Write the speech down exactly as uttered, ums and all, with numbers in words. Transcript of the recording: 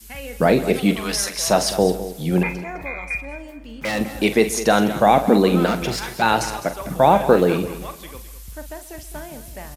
right? If you do a successful unit, and if it's done properly, not just fast, but properly,